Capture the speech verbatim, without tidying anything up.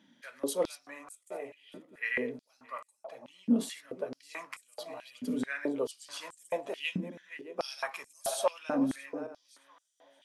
no solamente en cuanto a contenido, sino también que los maestros ganen lo suficientemente bien para que no solamente